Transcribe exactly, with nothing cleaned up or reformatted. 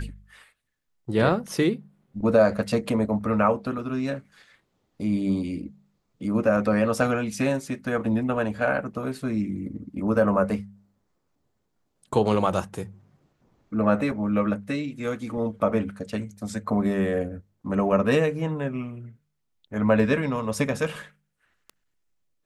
Eh, ¿Ya? ¿Sí? Puta, ¿cachai? Que me compré un auto el otro día y, y puta, todavía no saco la licencia, estoy aprendiendo a manejar todo eso y, y puta, lo maté. ¿Cómo lo mataste? Lo maté, pues lo aplasté y quedó aquí como un papel, ¿cachai? Entonces como que me lo guardé aquí en el, en el maletero y no, no sé qué hacer.